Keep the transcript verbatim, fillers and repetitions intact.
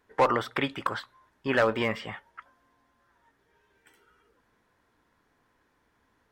por los críticos y la audiencia.